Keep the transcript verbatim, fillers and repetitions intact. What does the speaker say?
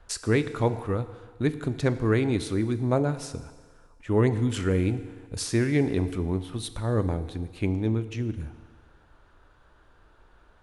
This great conqueror lived contemporaneously with Manasseh, during whose reign Assyrian influence was paramount in the kingdom of Judah.